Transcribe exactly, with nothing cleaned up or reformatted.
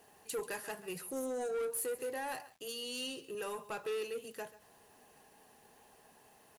hecho cajas de jugo, etcétera, y los papeles y cartones